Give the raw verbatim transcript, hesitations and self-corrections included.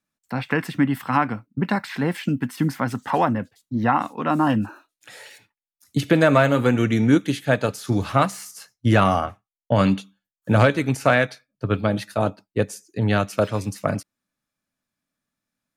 Da stellt sich mir die Frage, Mittagsschläfchen bzw. Powernap, ja oder nein? Ich bin der Meinung, wenn du die Möglichkeit dazu hast, ja. Und in der heutigen Zeit, damit meine ich gerade jetzt im Jahr zweitausendzweiundzwanzig,